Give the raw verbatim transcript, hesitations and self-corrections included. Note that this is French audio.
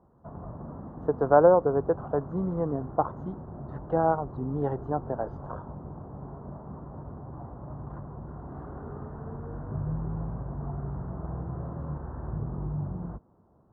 Cette valeur devait être la dix millionième partie du quart du méridien terrestre.